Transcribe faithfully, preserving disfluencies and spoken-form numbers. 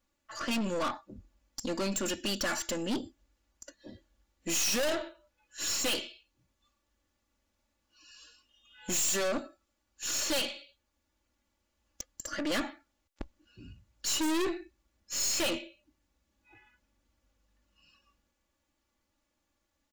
après moi. You're going to repeat after me. Je fais. Je fais. Très bien. Tu fais.